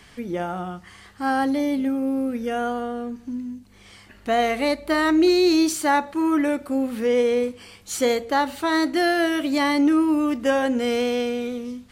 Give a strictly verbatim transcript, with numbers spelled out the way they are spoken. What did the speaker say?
Alléluia, Alléluia. Père et t'a mis sa poule couvée, c'est afin de rien nous donner.